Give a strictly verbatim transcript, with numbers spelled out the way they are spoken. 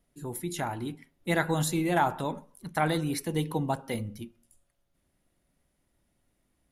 e ufficiali era considerato tra le liste dei combattenti.